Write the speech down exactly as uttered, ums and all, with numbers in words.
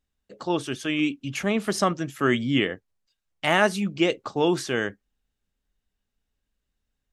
closer. So you, you train for something for a year. As you get closer,